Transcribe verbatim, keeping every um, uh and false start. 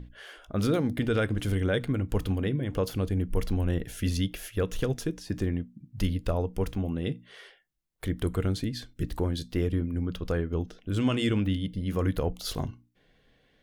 En dus, je kunt dat eigenlijk een beetje vergelijken met een portemonnee, maar in plaats van dat in je portemonnee fysiek fiat geld zit, zit er in je digitale portemonnee cryptocurrencies, bitcoins, ethereum, noem het wat je wilt. Dus een manier om die, die valuta op te slaan.